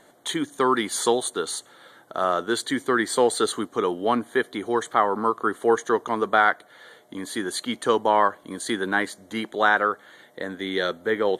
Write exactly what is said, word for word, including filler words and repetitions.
two thirty Solstice. Uh, this two thirty Solstice, we put a one fifty horsepower Mercury four-stroke on the back. You can see the ski tow bar. You can see the nice deep ladder and the uh, big old